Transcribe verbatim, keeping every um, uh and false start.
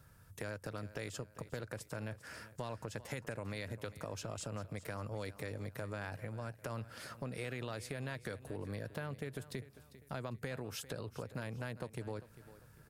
Ja ajatellaan, että ei se ole pelkästään ne valkoiset heteromiehet, jotka osaa sanoa, että mikä on oikein ja mikä väärin, vaan että on, on erilaisia näkökulmia. Tämä on tietysti aivan perusteltu, että näin, näin toki voi